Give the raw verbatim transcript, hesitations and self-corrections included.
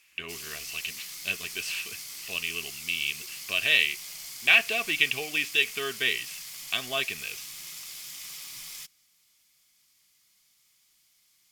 Dozier as like an, as like this f- funny little meme. But hey, Matt Duffy can totally stake third base. I'm liking this.